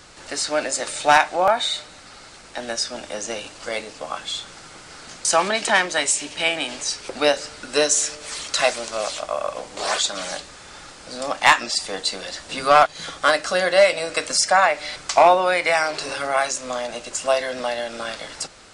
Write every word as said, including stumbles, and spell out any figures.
This one is a flat wash, and this one is a graded wash. So many times I see paintings with this type of a, a wash on it. There's no atmosphere to it. If you go out on a clear day and you look at the sky, all the way down to the horizon line, it gets lighter and lighter and lighter. It's